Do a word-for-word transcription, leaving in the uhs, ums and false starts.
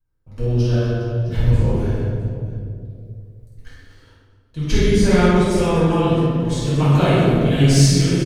bouře typové. Ty učedníci ráno zcela normálně prostě makají, napínají síly,